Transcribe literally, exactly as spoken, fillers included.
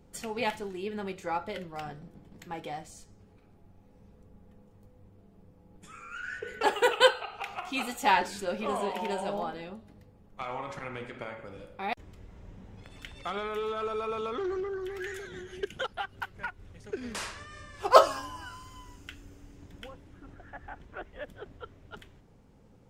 So we have to leave and then we drop it and run, my guess. He's attached, so he doesn't Aww. he doesn't want to. I want to try to make it back with it. Alright. It's okay.